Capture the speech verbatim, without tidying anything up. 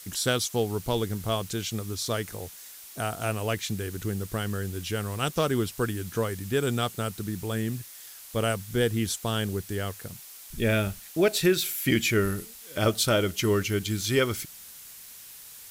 successful Republican politician of the cycle uh, on Election Day between the primary and the general. And I thought he was pretty adroit. He did enough not to be blamed, but I bet he's fine with the outcome. Yeah. What's his future outside of Georgia? Does he have a